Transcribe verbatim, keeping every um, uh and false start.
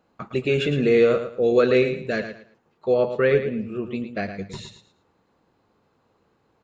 application layer overlay that cooperate in routing packets.